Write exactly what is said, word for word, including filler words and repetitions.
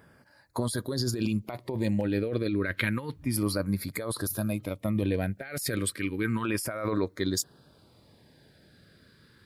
consecuencias del impacto demoledor del huracán Otis, los damnificados que están ahí tratando de levantarse, a los que el gobierno no les ha dado lo que les